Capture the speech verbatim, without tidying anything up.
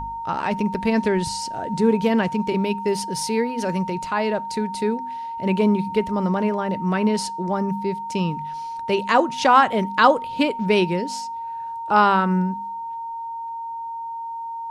Uh, I think the Panthers uh, do it again. I think they make this a series. I think they tie it up two two. And again, you can get them on the money line at minus one fifteen. They outshot and out-hit Vegas. Um...